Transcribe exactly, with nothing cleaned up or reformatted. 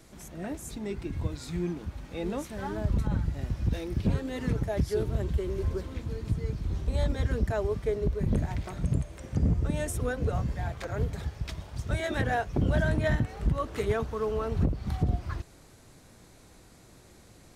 Yes, Chineke cause you know. You know? Thank you. America Jova Kenigwe. America Wokenigwe Kata. Oh yes, when we up that Toronto. Oh yeah, Mera, where are you? Okay, you're for one.